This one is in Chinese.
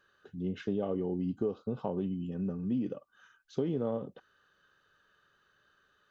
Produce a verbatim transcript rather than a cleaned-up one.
肯定是要有一个很好的语言能力的。所以呢，